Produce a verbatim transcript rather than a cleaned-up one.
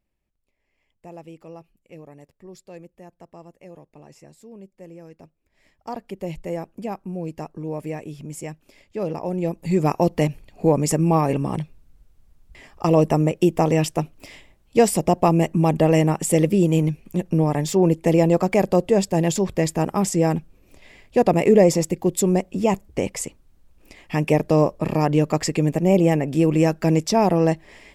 Tällä viikolla Euronet Plus-toimittajat tapaavat eurooppalaisia suunnittelijoita, arkkitehtejä ja muita luovia ihmisiä, joilla on jo hyvä ote huomisen maailmaan. Aloitamme Italiasta, jossa tapaamme Maddalena Selvinin, nuoren suunnittelijan, joka kertoo työstään ja suhteestaan asiaan, jota me yleisesti kutsumme jätteeksi. Hän kertoo Radio kaksikymmentäneljän Giulia Cannicharolle,